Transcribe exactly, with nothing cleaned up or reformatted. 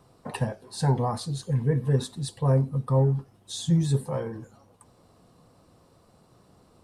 Cap, sunglasses and red vest is playing a gold sousaphone.